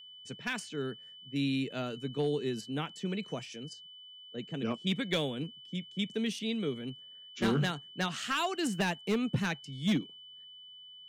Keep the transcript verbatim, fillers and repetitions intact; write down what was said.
As a pastor, the uh, the goal is not too many questions, like kind of yep. keep it going, keep keep the machine moving. Sure. Now, now, now, how does that impact you?